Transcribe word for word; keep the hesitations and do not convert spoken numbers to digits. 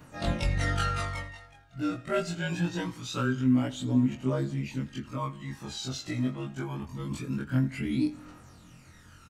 The President has emphasized on maximum utilization of technology for sustainable development in the country.